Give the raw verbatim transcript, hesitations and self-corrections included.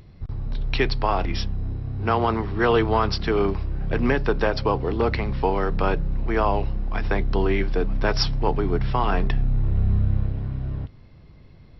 kids' bodies. No one really wants to admit that that's what we're looking for, but we all, I think, believe that that's what we would find.